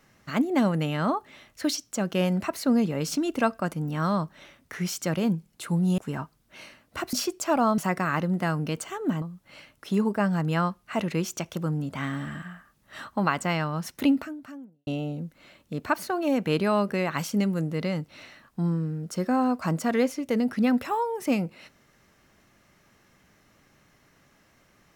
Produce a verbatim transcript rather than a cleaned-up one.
많이 나오네요. 소시적엔 팝송을 열심히 들었거든요. 그 시절엔 종이고요. 팝시처럼 가사가 아름다운 게 참 많아요. 귀호강하며 하루를 시작해봅니다. 어, 맞아요. 스프링팡팡님. 이 팝송의 매력을 아시는 분들은 음, 제가 관찰을 했을 때는 그냥 평생